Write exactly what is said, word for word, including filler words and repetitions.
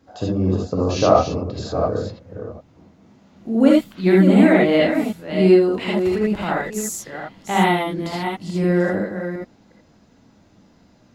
To me, it's the most shocking discovery. With your narrative, you had three parts, and your